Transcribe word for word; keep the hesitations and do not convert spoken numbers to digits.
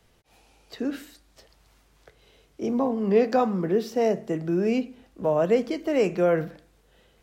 Tuft. I mange gamle seterbuer var det ikke tregulv,